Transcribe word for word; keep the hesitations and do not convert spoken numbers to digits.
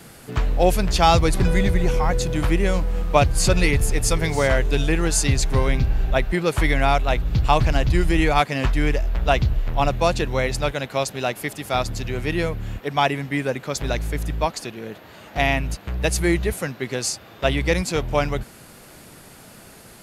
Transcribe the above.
Orphan child, where it's been really, really hard to do video, but suddenly it's it's something where the literacy is growing. Like people are figuring out like, how can I do video? How can I do it like on a budget where it's not going to cost me like fifty thousand to do a video? It might even be that it costs me like fifty bucks to do it, and that's very different because like you're getting to a point where